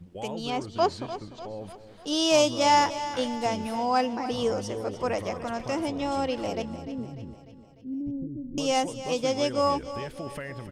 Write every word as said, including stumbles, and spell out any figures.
tenía esposo y ella engañó al marido, se fue por allá con otro señor y le era días ella llegó